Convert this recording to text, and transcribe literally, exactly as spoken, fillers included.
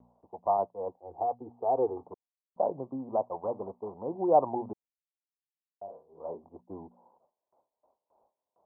Podcast, and happy Saturday. It's starting to be like a regular thing. Maybe we ought to move to Saturday, right? Just do